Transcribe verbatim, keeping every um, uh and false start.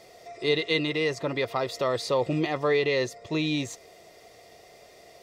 It, and it is going to be a five star. So whomever it is, please